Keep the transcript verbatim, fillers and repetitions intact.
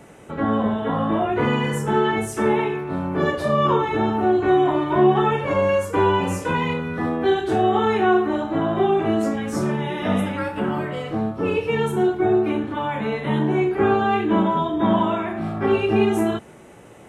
Lord is my strength, the joy of the Lord is my strength, the joy of the Lord is my strength. He heals the brokenhearted and they cry no more. He heals the